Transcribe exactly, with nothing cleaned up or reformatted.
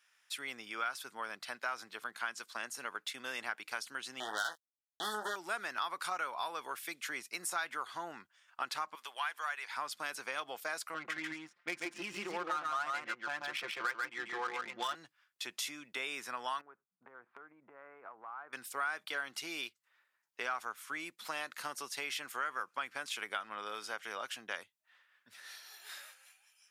in the U S with more than ten thousand different kinds of plants and over two million happy customers in the U S. Grow lemon, avocado, olive, or fig trees inside your home. On top of the wide variety of houseplants available, fast-growing trees makes it easy to order online, and your plants are shipped directly to your door in one to two days. And along with their thirty-day Alive and Thrive guarantee, they offer free plant consultation forever. Mike Pence should have gotten one of those after Election Day.